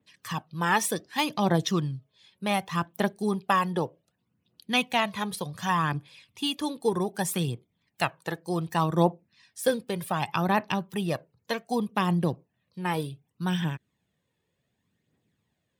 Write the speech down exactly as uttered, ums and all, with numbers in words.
ขับม้าศึกให้อรชุนแม่ทัพตระกูลปานดบในการทำสงครามที่ทุ่งกุรุเกษตรกับตระกูลเการบซึ่งเป็นฝ่ายเอารัดเอาเปรียบตระกูลปานดบในมหา